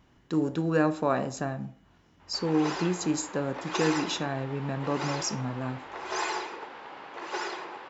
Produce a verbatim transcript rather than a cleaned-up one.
to do well for exam. So this is the teacher which I remember most in my life.